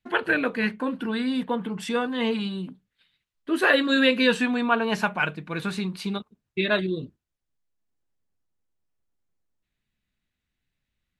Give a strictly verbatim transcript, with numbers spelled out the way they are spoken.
parte de lo que es construir construcciones y tú sabes muy bien que yo soy muy malo en esa parte, y por eso si, si no tuviera ayuda.